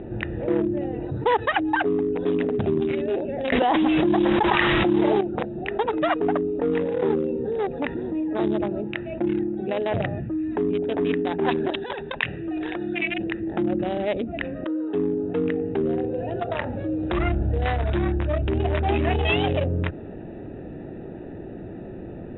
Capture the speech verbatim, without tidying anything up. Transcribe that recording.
Rami-rami. Naglalaro. Dito, tita. Bye-bye.